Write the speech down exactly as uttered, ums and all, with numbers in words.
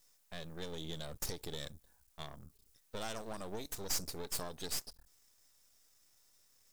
and really, you know, take it in. Um, but I don't want to wait to listen to it, so I'll just